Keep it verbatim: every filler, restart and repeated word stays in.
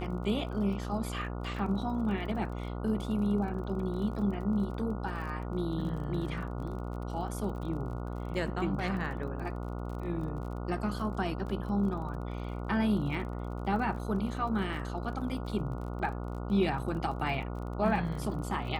กันเดะเลยเขาทำห้องมาได้แบบเออทีวีวางตรงนี้ตรงนั้นมีตู้ปลามีมีถังเพาะศพอยู่เดี๋ยวต้องไปหาดูแล้วเออแล้วก็เข้าไปก็เป็นห้องนอนอะไรอย่างเงี้ยแล้วแบบคนที่เข้ามาเขาก็ต้องได้กลิ่นแบบเหยื่อคนต่อไปอ่ะว่าแบบสงสัยอ่ะ